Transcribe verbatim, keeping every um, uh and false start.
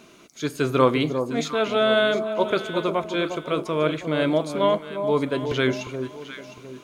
Wszyscy zdrowi. zdrowi. Myślę, że okres przygotowawczy przepracowaliśmy mocno. Było widać, że już